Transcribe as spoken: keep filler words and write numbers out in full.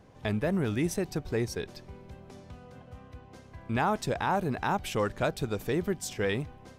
and then release it to place it. Now to add an app shortcut to the Favorites tray,